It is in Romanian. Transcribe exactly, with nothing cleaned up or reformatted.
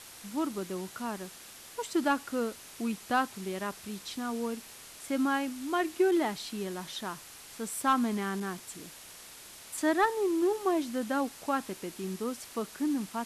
vorbă de ocară. Nu știu dacă uitatul era pricina, ori se mai marghiolea și el așa, să samene a nație. Țăranii nu mai își dădeau coate pe tindos, făcând în fața